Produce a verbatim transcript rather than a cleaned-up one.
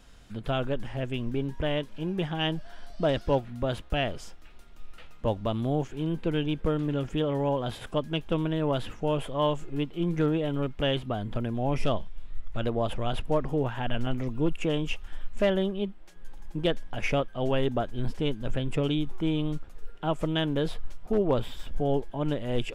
the target having been played in behind by Pogba's pass. Pogba moved into the deeper middle field role as Scott McTominay was forced off with injury and replaced by Anthony Martial, but it was Rashford who had another good change, failing it get a shot away, but instead eventually teeing up Fernandes, who was pulled on the edge